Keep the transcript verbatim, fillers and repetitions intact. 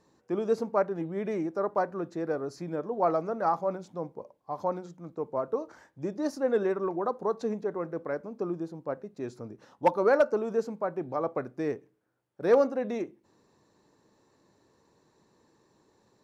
తెలుగుదేశం పార్టీని వీడి ఇతర పార్టీలో చేరారు సీనియర్లు, వాళ్ళందరినీ ఆహ్వానించడం ఆహ్వానించడంతో పాటు దిద్దేశ్రేణి లీడర్లు కూడా ప్రోత్సహించేటువంటి ప్రయత్నం తెలుగుదేశం పార్టీ చేస్తుంది. ఒకవేళ తెలుగుదేశం పార్టీ బలపడితే రేవంత్ రెడ్డి